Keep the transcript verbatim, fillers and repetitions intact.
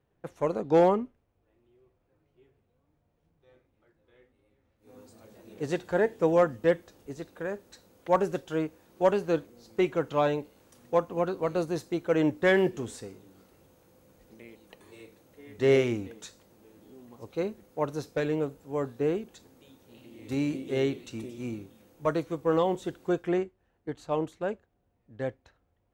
Further, go on. Is it correct? The word debt, is it correct? What is the tree? What is the speaker trying? What what is, what does the speaker intend to say? Date. Date. Okay. What is the spelling of the word date? D A T E. But if you pronounce it quickly, it sounds like debt.